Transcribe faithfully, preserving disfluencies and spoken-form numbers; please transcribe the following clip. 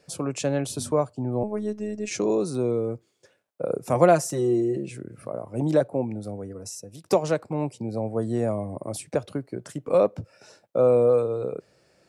sur le channel ce soir qui nous ont envoyé des, des choses. Enfin euh, euh, voilà, c'est voilà, Rémi Lacombe nous a envoyé, voilà, c'est ça. Victor Jacquemont qui nous a envoyé un, un super truc trip hop. Euh,